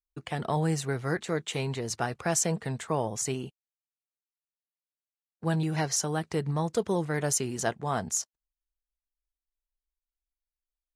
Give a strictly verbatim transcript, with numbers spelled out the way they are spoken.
You can always revert your changes by pressing control C. When you have selected multiple vertices at once,